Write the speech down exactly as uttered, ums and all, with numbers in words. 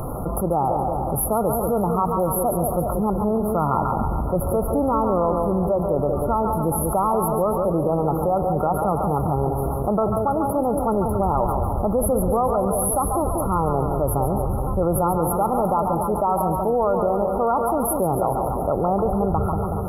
today. The start of two and a half year sentence for campaign fraud. The fifty-nine-year-old convicted of trying to disguise work that he did in a failed congressional campaign in both twenty ten and twenty twelve. And this is Rowland's second time in prison. He resigned as governor back in two thousand four during a corruption scandal that landed him behind.